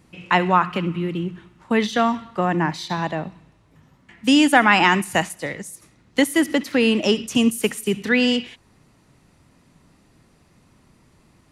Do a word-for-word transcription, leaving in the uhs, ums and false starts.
I walk in beauty. Hujo go na shadow. These are my ancestors. This is between eighteen sixty-three